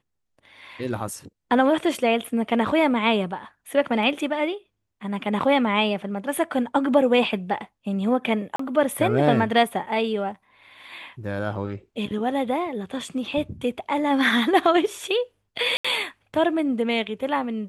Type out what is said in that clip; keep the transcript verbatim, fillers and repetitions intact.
ايه اللي حصل؟ انا ما رحتش لعيلتي، انا كان اخويا معايا بقى، سيبك من عيلتي بقى دي. انا كان اخويا معايا في المدرسه، كان اكبر واحد بقى، يعني هو كان اكبر سن في كمان؟ المدرسه، ايوه. ده يا لهوي. الولد ده لطشني حته قلم على وشي، طار من دماغي، طلع من